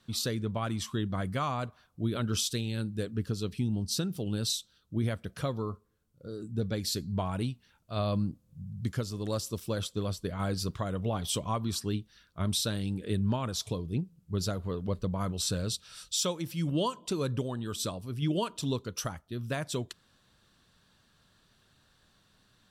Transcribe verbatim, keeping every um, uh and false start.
we say the body is created by God, we understand that because of human sinfulness, we have to cover uh, the basic body um, because of the lust of the flesh, the lust of the eyes, the pride of life. So obviously, I'm saying in modest clothing, was that what the Bible says? So if you want to adorn yourself, if you want to look attractive, that's okay.